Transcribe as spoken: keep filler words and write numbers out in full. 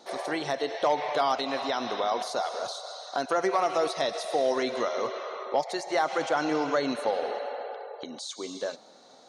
the three-headed dog guardian of the underworld, Cerberus. And for every one of those heads, four regrow. What is the average annual rainfall in Swindon?